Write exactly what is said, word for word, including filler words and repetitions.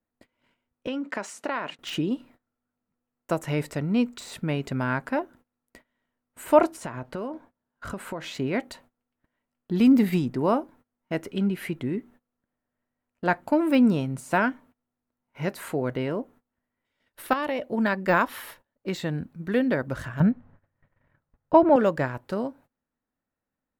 Incastrarci, dat heeft er niets mee te maken. Forzato, geforceerd. L'individuo, het individu. La convenienza, het voordeel. Fare una gaffe is een blunder begaan. Omologato,